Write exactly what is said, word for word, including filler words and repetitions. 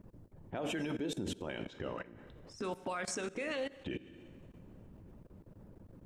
How's your new business plans going? So far, so good. Did